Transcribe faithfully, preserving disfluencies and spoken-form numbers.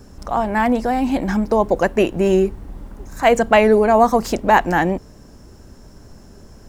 ก่อนหน้านี้ก็ยังเห็นทำตัวปกติดีใครจะไปรู้นะว่าเขาคิดแบบนั้น